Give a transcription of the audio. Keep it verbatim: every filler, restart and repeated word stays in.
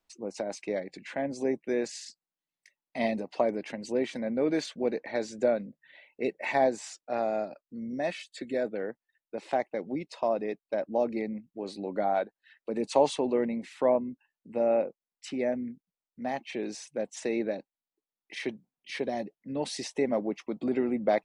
let's ask A I to translate this and apply the translation. And notice what it has done. It has uh, meshed together the fact that we taught it that login was logad, but it's also learning from the T M matches that say that should should add no sistema, which would literally back